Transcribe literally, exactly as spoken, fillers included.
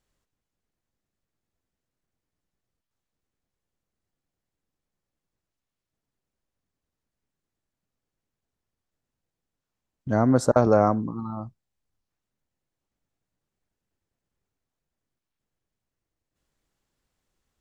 يا عم سهلة يا عم انا.